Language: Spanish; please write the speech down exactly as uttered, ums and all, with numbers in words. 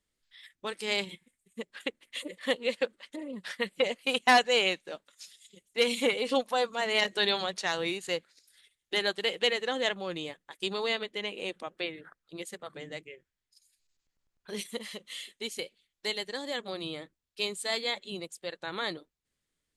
Porque, fíjate eso. Es un poema de Antonio Machado y dice, de los tres, de letreros de armonía. Aquí me voy a meter en el papel, en ese papel de aquel. Dice, de letreros de armonía, que ensaya inexperta mano.